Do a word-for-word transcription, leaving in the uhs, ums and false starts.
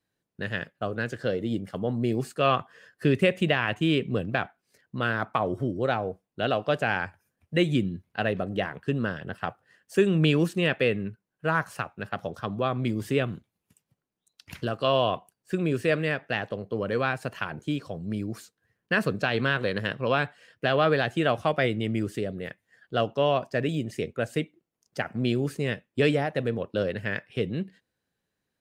นะฮะเราน่าจะเคยได้ยินคำว่ามิวส์ก็คือเทพธิดาที่เหมือนแบบมาเป่าหูเราแล้วเราก็จะได้ยินอะไรบางอย่างขึ้นมานะครับซึ่งมิวส์เนี่ยเป็นรากศัพท์นะครับของคำว่ามิวเซียมแล้วก็ซึ่งมิวเซียมเนี่ยแปลตรงตัวได้ว่าสถานที่ของมิวส์น่าสนใจมากเลยนะฮะเพราะว่าแปลว่าเวลาที่เราเข้าไปในมิวเซียมเนี่ยเราก็จะได้ยินเสียงกระซิบจากมิวส์เนี่ยเยอะแยะเต็มไปหมดเลยนะฮะเห็น